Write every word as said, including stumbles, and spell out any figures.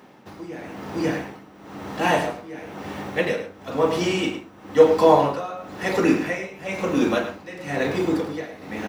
ผู้ใหญ่ผู้ใหญ่ได้ครับผู้ใหญ่งั้นเดี๋ยวเอาว่าพี่ยกกองแล้วก็ให้คนอื่นให้ให้คนอื่นมาเล่นแทนแล้วพี่คุยกับผู้ใหญ่ไหมครับ